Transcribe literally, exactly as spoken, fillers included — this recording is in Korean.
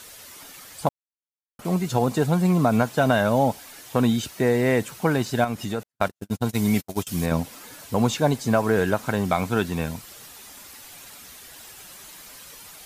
쫑디 저번주에 선생님 만났잖아요. 저는 이십 대에 초콜릿이랑 디저트 가르쳐준 선생님이 보고 싶네요. 너무 시간이 지나버려 연락하려니 망설여지네요.